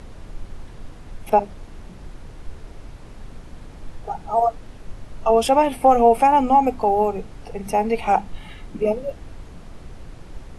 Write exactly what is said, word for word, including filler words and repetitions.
ف هو هو شبه الفار، هو فعلا نوع من القوارض. انت عندك حق. بيعملوا